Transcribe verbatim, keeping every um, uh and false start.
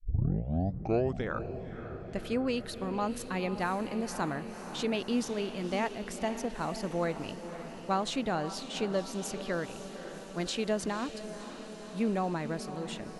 Go there. The few weeks or months I am down in the summer, she may easily in that extensive house avoid me. While she does, she lives in security. When she does not, you know my resolution.